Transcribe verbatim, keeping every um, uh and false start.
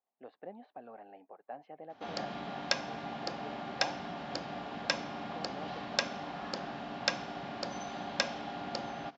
Los premios valoran la importancia de la tolerancia.